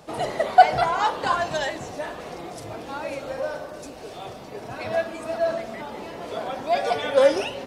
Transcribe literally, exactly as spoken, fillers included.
I love toilets. How are you? Really?